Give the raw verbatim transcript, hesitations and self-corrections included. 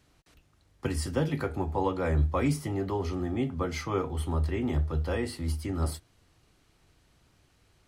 Председатель, как мы полагаем, поистине должен иметь большое усмотрение, пытаясь ввести нас